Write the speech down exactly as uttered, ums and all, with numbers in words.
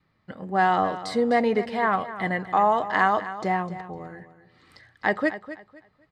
Well, too many to count, and an all-out downpour. I quick